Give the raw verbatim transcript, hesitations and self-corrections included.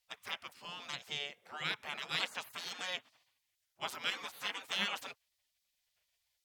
the type of home that he grew up in. Elisha's family was among the seven thousand